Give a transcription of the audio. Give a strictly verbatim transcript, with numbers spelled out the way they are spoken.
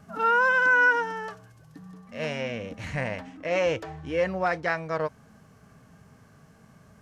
Ah. Eh, eh, yen wajang karo